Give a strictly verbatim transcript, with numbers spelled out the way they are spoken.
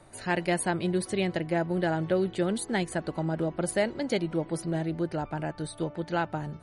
Harga saham industri yang tergabung dalam Dow Jones naik satu koma dua persen menjadi dua puluh sembilan ribu delapan ratus dua puluh delapan.